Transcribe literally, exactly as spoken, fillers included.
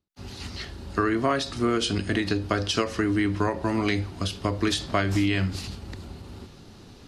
A revised version edited by Geoffrey V. Bromley was published by V M.